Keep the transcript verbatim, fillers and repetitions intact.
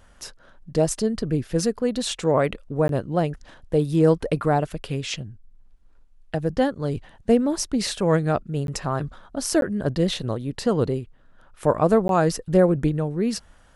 destined to be physically destroyed when at length they yield a gratification. Evidently, they must be storing up meantime a certain additional utility, for otherwise there would be no reason